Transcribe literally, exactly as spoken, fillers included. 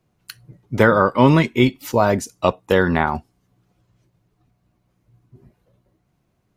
There are only eight flags up there now.